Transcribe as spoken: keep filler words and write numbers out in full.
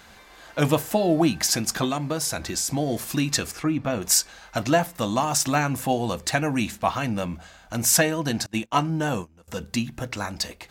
Over four weeks since Columbus and his small fleet of three boats had left the last landfall of Tenerife behind them and sailed into the unknown of the deep Atlantic.